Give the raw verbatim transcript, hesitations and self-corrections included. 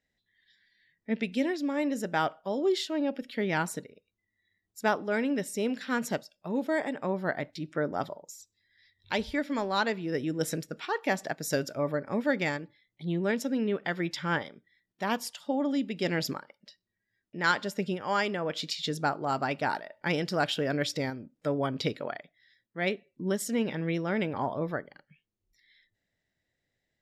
Right? Beginner's mind is about always showing up with curiosity. It's about learning the same concepts over and over at deeper levels. I hear from a lot of you that you listen to the podcast episodes over and over again, and you learn something new every time. That's totally beginner's mind. Not just thinking, oh, I know what she teaches about love. I got it. I intellectually understand the one takeaway, right? Listening and relearning all over again.